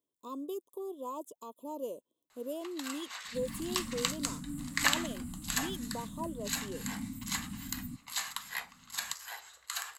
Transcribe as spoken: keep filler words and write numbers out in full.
ᱟᱢᱵᱮᱫᱠᱚᱨ ᱨᱟᱡᱽ ᱟᱠᱷᱲᱟ ᱨᱮ ᱨᱮᱱ ᱢᱤᱫ ᱨᱟᱹᱥᱤᱭᱟᱹᱭ ᱦᱩᱭ ᱞᱮᱱᱟ, ᱯᱟᱞᱮᱱ ᱢᱤᱫ ᱵᱟᱦᱟᱞ ᱨᱟᱹᱥᱤᱭᱟᱹ᱾